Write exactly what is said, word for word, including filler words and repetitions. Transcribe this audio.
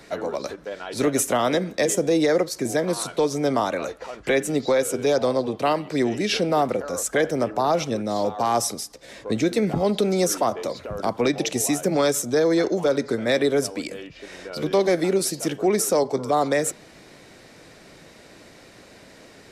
S druge strane, S A D i evropske zemlje su to zanemarile. Predsjedniku S A D-a Donaldu Trumpu je u više navrata skretana pažnja na opasnost. Međutim, on to nije shvatao, a politički sistem u S A D-u je u velikoj meri razbijen. Zbog toga je virus i cirkulisao oko dva meseca